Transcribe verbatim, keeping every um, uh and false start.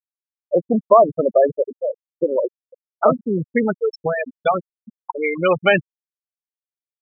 it's been fun for the bikes that we took. I was pretty much a slam dunk. I mean, no offense